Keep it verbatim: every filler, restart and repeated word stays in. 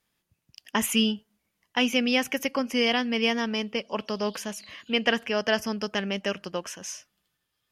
Así, hay semillas que se consideran medianamente ortodoxas, mientras que otras son totalmente ortodoxas.